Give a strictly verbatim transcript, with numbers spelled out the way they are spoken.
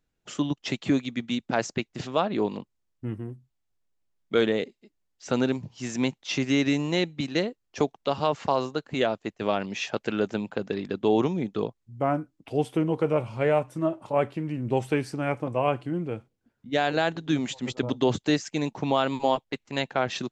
yoksulluk çekiyor gibi bir perspektifi var ya onun. Hı hı. Böyle sanırım hizmetçilerine bile çok daha fazla kıyafeti varmış hatırladığım kadarıyla. Doğru muydu o? Ben Tolstoy'un o kadar hayatına hakim değilim. Dostoyevski'nin hayatına daha hakimim de. Yerlerde duymuştum O işte kadar. bu Dostoyevski'nin kumar muhabbetine karşılık